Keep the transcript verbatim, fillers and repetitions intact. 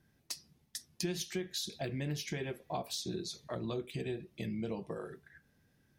District's administrative offices are located in Middelburg.